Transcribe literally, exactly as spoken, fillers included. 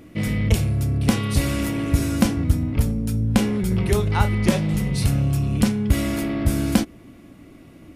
Going out the